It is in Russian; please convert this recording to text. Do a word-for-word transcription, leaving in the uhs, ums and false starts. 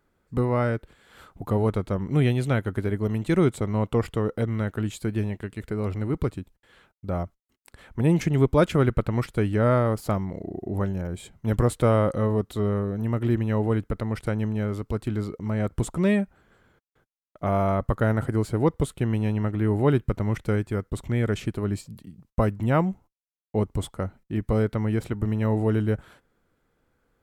бывает. У кого-то там, ну, я не знаю, как это регламентируется, но то, что энное количество денег каких-то должны выплатить, да. Мне ничего не выплачивали, потому что я сам увольняюсь. Мне просто вот не могли меня уволить, потому что они мне заплатили мои отпускные, а пока я находился в отпуске, меня не могли уволить, потому что эти отпускные рассчитывались по дням отпуска, и поэтому, если бы меня уволили